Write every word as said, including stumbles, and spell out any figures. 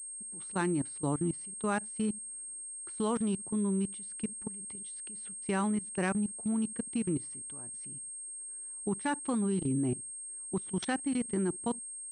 послания в сложни ситуации, сложни икономически, политически, социални, здравни, комуникативни ситуации. Очаквано или не, от слушателите на